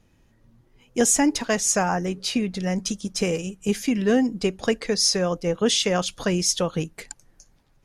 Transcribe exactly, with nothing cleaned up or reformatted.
Il s'intéressa à l'étude de l'Antiquité et fut l'un des précurseurs des recherches préhistoriques.